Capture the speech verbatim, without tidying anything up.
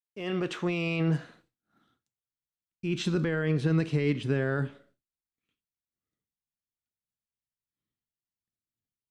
in between each of the bearings in the cage there.